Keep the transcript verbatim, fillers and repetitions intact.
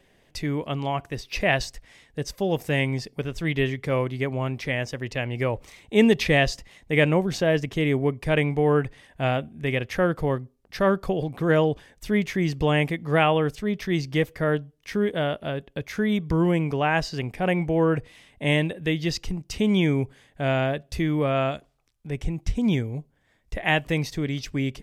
to unlock this chest that's full of things with a three-digit code. You get one chance every time you go. In the chest, they got an oversized Acadia wood cutting board. Uh, they got a charcoal charcoal grill, Three Trees blanket, growler, Three Trees gift card, tree, uh, a, a tree brewing glasses and cutting board, and they just continue uh, to uh, they continue to add things to it each week.